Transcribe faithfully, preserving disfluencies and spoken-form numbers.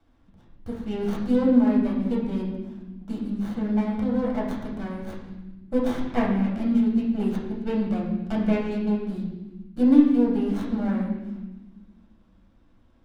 To feel still more than he did the insurmountable obstacles which honor and duty placed between them and their liberty. In a few days more,